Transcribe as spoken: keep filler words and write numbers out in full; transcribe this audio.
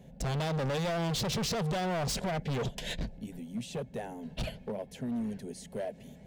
Time out to lay down, shut yourself down or I'll scrap you. Either you shut down or I'll turn you into a scrap heap.